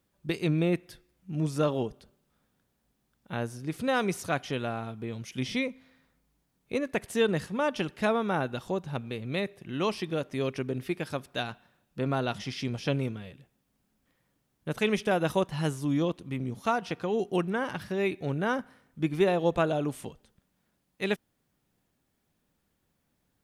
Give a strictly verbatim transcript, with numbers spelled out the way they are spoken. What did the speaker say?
באמת מוזרות. אז לפני המשחק שלה ביום שלישי, הנה תקציר נחמד של כמה מההדחות הבאמת לא שגרתיות שבנפיקה חוותה במהלך שישים השנים האלה. נתחיל משתי הדחות הזויות במיוחד שקרו עונה אחרי עונה בגביע אירופה לאלופות.